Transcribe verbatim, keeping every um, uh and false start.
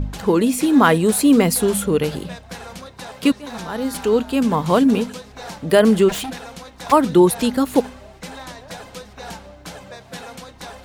थोड़ी सी मायूसी महसूस हो रही है, क्योंकि हमारे स्टोर के माहौल में गर्मजोशी और दोस्ती का फुक